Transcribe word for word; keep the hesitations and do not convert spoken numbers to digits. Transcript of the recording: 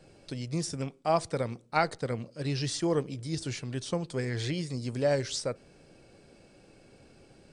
то единственным автором, актором, режиссером и действующим лицом твоей жизни являешься